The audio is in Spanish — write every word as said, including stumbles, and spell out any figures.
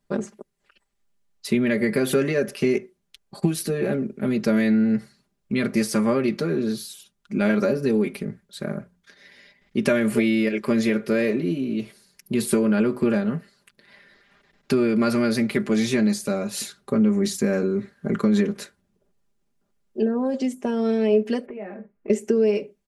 Pues, Sí, mira qué casualidad que justo a, a mí también mi artista favorito es, la verdad, es The Weeknd. O sea, y también fui al concierto de él y, y estuvo una locura, ¿no? ¿Tú más o menos en qué posición estabas cuando fuiste al, al concierto? no, yo estaba en platea. Estuve